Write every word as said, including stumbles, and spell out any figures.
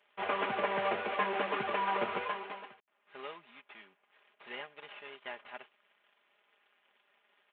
Hello YouTube. Today I'm going to show you guys how to